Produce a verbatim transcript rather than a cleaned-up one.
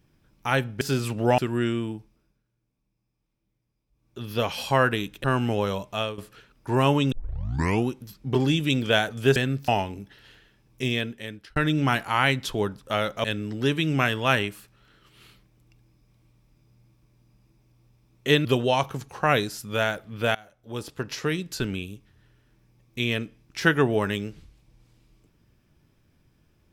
I've this is wrong through the heartache, turmoil of growing, believing that this is wrong, and and turning my eye towards uh, and living my life in the walk of Christ that that was portrayed to me. And trigger warning,